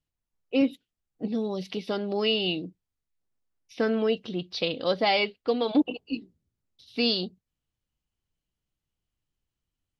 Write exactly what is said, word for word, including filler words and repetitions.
Es, no, es que son muy, son muy cliché, o sea, es como muy, sí,